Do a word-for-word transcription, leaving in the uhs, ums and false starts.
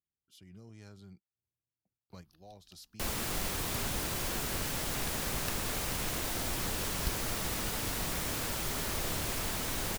So you know he hasn't like lost the speed.